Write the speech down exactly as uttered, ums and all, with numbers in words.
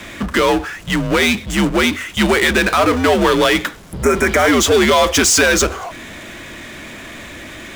go, you wait, you wait, you wait, and then out of nowhere, like, the, the guy who's holding off just says,